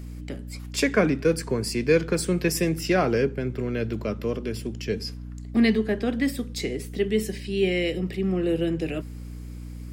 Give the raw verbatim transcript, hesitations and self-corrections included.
Ce calități consider că sunt esențiale pentru un educator de succes? Un educator de succes trebuie să fie, în primul rând,